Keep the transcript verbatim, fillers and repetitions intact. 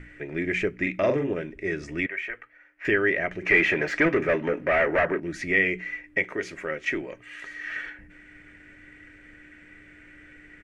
Leadership. The other one is Leadership, Theory, Application, and Skill Development by Robert Lucier and Christopher Achua.